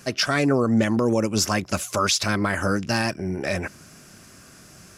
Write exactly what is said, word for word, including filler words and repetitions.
like trying to remember what it was like the first time I heard that and, and